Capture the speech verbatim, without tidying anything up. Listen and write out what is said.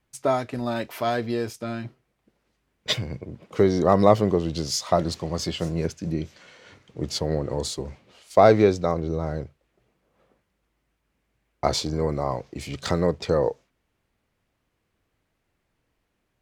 stock in like five years' time? Crazy. I'm laughing because we just had this conversation yesterday with someone also. Five years down the line, as you know now, if you cannot tell